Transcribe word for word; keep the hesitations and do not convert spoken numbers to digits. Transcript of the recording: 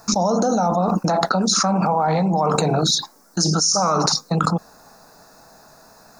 All the lava that comes from Hawaiian volcanoes is basalt in composition.